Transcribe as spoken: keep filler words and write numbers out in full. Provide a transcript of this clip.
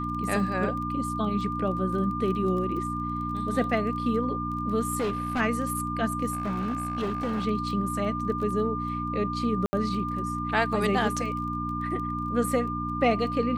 que são uhum. questões de provas anteriores. Uhum. Você pega aquilo, você faz as, as questões, e aí tem um jeitinho certo, depois eu, eu te dou as dicas. Ah, combinado. Você, você pega aquele